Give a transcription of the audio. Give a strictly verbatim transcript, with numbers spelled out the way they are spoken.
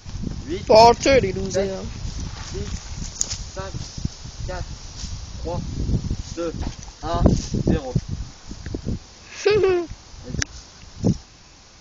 huit, Portez les douzaines. six, cinq, quatre, trois, deux, un, zéro.